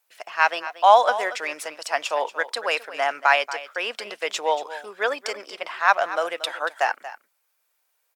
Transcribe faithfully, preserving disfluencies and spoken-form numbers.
having all of their dreams and potential ripped away from them by a depraved individual who really didn't even have a motive to hurt them.